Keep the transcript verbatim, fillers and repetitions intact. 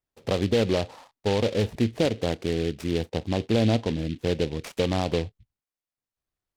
Travidebla, por esti certa, ke ĝi estas malplena komence de voĉdonado.